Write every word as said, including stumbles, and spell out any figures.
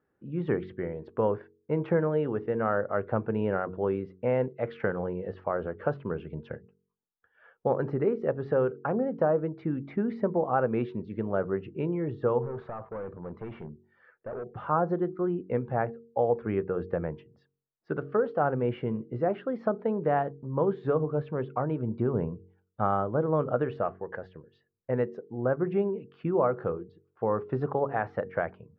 user experience, both internally within our, our company and our employees, and externally as far as our customers are concerned. Well, in today's episode, I'm going to dive into two simple automations you can leverage in your Zoho software implementation that will positively impact all three of those dimensions. So the first automation is actually something that most Zoho customers aren't even doing, uh, let alone other software customers. And it's leveraging Q R codes for physical asset tracking.